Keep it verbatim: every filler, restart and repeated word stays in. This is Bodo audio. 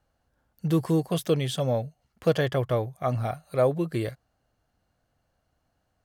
दुखु-खस्थनि समाव फोथायथावथाव आंहा रावबो गैया।